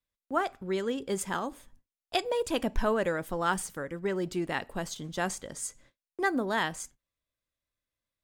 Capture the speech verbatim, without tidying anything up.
What really is health? It may take a poet or a philosopher to really do that question justice. Nonetheless,